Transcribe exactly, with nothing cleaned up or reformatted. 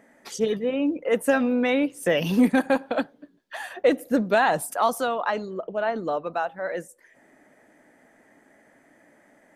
kidding? It's amazing. It's the best. Also, I what I love about her is